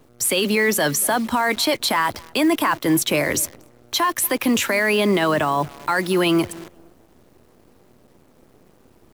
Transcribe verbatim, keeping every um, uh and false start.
Saviors of subpar chit-chat in the captain's chairs. Chuck's the contrarian know-it-all, arguing